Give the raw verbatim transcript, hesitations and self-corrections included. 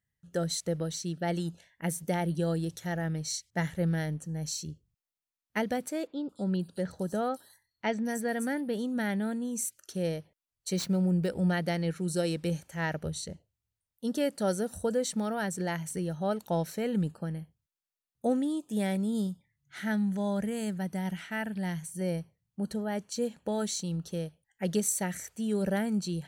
داشته باشی ولی از دریای کرمش بهره مند نشی. البته این امید به خدا از نظر من به این معنا نیست که چشممون به اومدن روزای بهتر باشه. اینکه تازه خودش ما رو از لحظه حال غافل میکنه. امید یعنی همواره و در هر لحظه متوجه باشیم که اگه سختی و رنجی